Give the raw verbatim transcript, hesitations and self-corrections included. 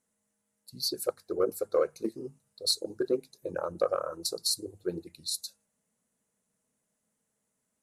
Diese Faktoren verdeutlichen, dass unbedingt ein anderer Ansatz notwendig ist.